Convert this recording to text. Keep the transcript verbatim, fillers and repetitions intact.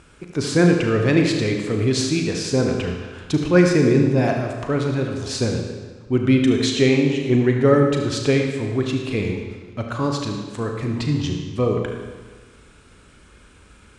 The senator of any state from his seat as senator to place him in that of President of the Senate would be to exchange, in regard to the state from which he came, a constant for a contingent vote.